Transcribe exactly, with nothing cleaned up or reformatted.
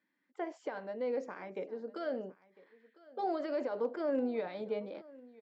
在想的那个啥一点，就是更动物这个角度更远一点点。